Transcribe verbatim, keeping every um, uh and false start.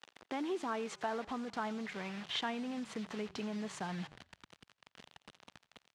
Then his eyes fell upon the diamond ring, shining and scintillating in the sun.